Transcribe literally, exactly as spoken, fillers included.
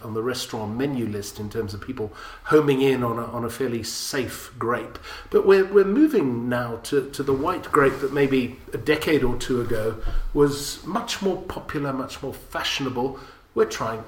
on the restaurant menu list in terms of people homing in on a, on a fairly safe grape. But we're we're moving now to, to the white grape that maybe a decade or two ago was much more popular, much more fashionable. We're trying